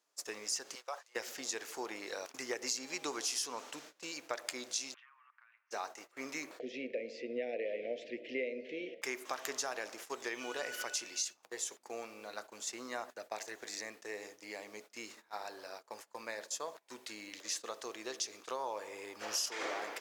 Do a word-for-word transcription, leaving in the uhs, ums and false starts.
questa iniziativa di affiggere fuori uh, degli adesivi dove ci sono tutti i parcheggi geolocalizzati, quindi così da insegnare ai nostri clienti che parcheggiare al di fuori delle mura è facilissimo. Adesso con la consegna da parte del presidente di A M T al Confcommercio, tutti i ristoratori del centro e non solo, anche